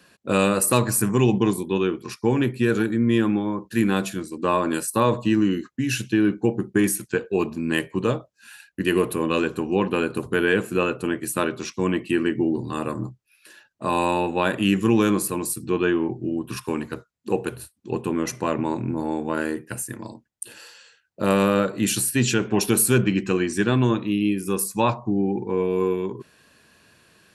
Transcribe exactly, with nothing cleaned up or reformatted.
Stavke se vrlo brzo dodaju u troškovnik jer mi imamo tri načina za dodavanje stavki, ili ih pišete ili copy-pastate od nekuda, gdje gotovo, da li je to Word, da li je to P D F, da li je to neki stari troškovnik ili Google, naravno. Ovaj, i vrlo jednostavno se dodaju u troškovnika. Opet, o tome još par malo, ovaj, kasnije malo. Uh, I što se tiče, pošto je sve digitalizirano i za svaku uh,